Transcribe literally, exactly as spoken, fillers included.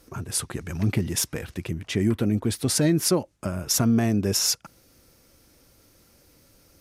adesso qui abbiamo anche gli esperti che ci aiutano in questo senso. uh, Sam Mendes